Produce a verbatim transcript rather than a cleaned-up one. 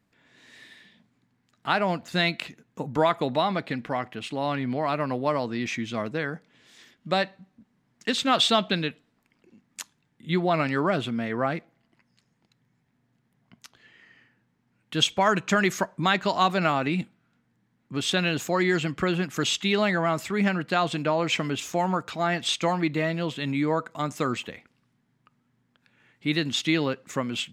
I don't think Barack Obama can practice law anymore. I don't know what all the issues are there. But it's not something that you want on your resume, right? Disbarred attorney Michael Avenatti was sentenced to four years in prison for stealing around three hundred thousand dollars from his former client Stormy Daniels in New York on Thursday. He didn't steal it from his